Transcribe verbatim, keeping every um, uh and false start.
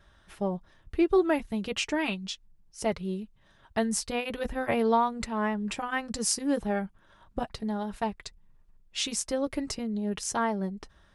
"For people may think it strange," said he, and stayed with her a long time, trying to soothe her, but to no effect. She still continued silent.